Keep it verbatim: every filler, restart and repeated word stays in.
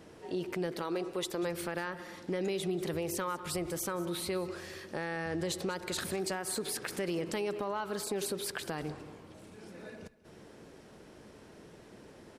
e que naturalmente depois também fará na mesma intervenção a apresentação do seu, uh, das temáticas referentes à Subsecretaria. Tem a palavra, senhor Subsecretário.